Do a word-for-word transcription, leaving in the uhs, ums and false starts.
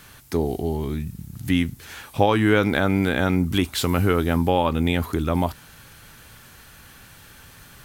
Och, och vi har ju en, en, en blick som är högre än bara den enskilda matchen.